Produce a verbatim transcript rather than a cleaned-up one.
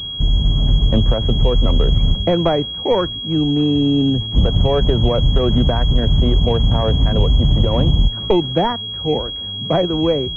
Impressive torque numbers. And by torque, you mean the torque is what throws you back in your seat, horsepower is kind of what keeps you going? Oh, that torque. By the way,